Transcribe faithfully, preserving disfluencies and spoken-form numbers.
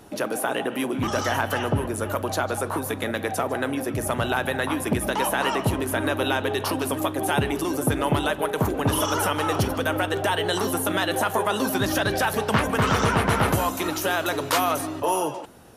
Jump inside of the Buick, you dug a half in the Rugas, a couple choppers, acoustic, and the guitar when the music is I'm alive and I use it. Get stuck inside of the cubics, I never lie, but the truth is I'm fucking tired of these losers. And all my life want the fruit when it's summertime in the juice, but I'd rather die than to lose it. Some matter of time for I lose it and strategize with the movement. Walk in the trap like a boss. Oh.